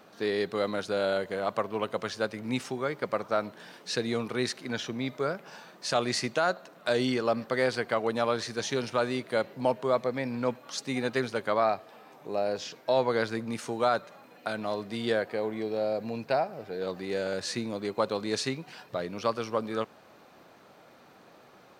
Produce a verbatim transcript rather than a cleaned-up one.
té problemes de, que ha perdut la capacitat ignífuga i que, per tant, seria un risc inassumible. S'ha licitat. Ahir l'empresa que ha guanyat les licitacions va dir que molt probablement no estiguin a temps d'acabar les obres d'ignifugat en el dia que hauríeu de muntar, o sigui, el dia cinc, el dia quatre o el dia cinc. Va, i nosaltres ho vam dir